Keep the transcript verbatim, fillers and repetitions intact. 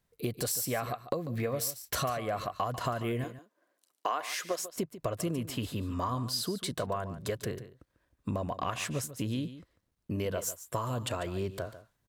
एतस्याः अव्यवस्थायाः आधारेण आश्वस्तिप्रतिनिधिः मां सूचितवान् यत् मम आश्वस्तिः निरस्ता जायेत।